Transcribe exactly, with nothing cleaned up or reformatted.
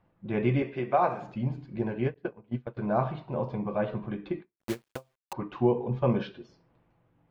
Der D D P-Basisdienst generierte und lieferte Nachrichten aus den Bereichen Politik, Wirtschaft, Kultur und Vermischtes.